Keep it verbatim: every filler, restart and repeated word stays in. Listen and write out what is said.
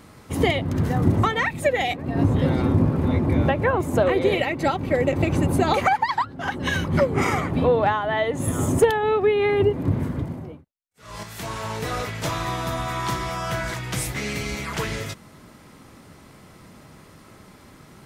It on accident. Yeah, like, uh, that girl's so I weird. did. I dropped her and it fixed itself. Oh wow, that is so weird.